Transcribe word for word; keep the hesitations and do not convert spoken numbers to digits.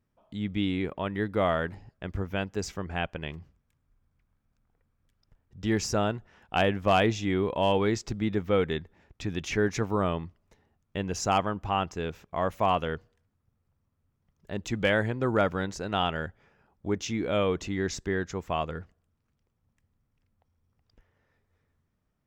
you be on your guard and prevent this from happening. Dear son, I advise you always to be devoted to the Church of Rome and the Sovereign Pontiff, our Father, and to bear him the reverence and honor which you owe to your spiritual father.